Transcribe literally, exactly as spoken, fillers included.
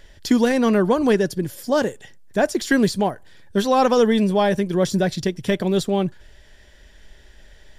to land on a runway that's been flooded. That's extremely smart. There's a lot of other reasons why I think the Russians actually take the cake on this one.